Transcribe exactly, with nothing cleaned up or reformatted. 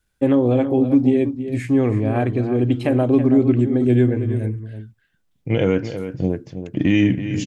genel olarak oldu diye düşünüyorum ya. Herkes böyle bir kenarda duruyordur gibime geliyor benim yani. Evet, evet. Bir